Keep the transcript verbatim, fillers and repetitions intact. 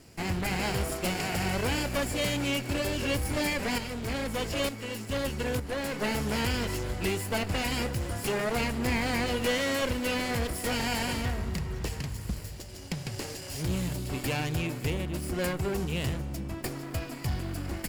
Маскара по синей кружит снова, но зачем ты ждешь другого? Наш листопад все равно вернется. Нет, я не верю слову нет.